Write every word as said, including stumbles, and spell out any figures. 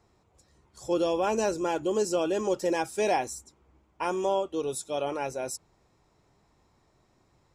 خداوند از مردم ظالم متنفر است، اما درستکاران از اصحاب